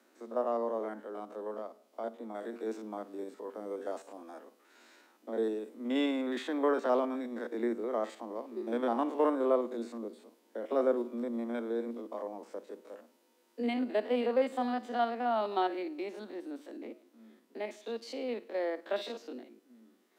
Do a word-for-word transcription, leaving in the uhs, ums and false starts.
సుధారాఘవరావు లాంటి వాళ్ళంతా కూడా పార్టీ మారి కేసులు మార్పు చేసుకోవటం ఏదో చేస్తూ ఉన్నారు. మరి మీ విషయం కూడా చాలామంది ఇంకా తెలియదు రాష్ట్రంలో. మేబీ అనంతపురం జిల్లాలో తెలిసి ఉండొచ్చు. ఎట్లా జరుగుతుంది మీ మీద వేధింపుల పర్వం ఒకసారి చెప్తారా? నేను గత ఇరవై సంవత్సరాలుగా మాది డీజిల్ బిజినెస్ అండి. నెక్స్ట్ వచ్చి క్రషర్స్ ఉన్నాయి.